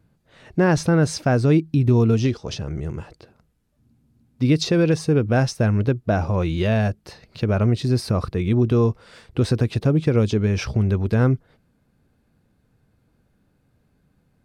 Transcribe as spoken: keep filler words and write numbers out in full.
نه اصلا از فضای ایدئولوژیک خوشم می اومد. دیگه چه برسه به بحث در مورد بهاییت که برام یه چیز ساختگی بود و دو سه تا کتابی که راجع بهش خونده بودم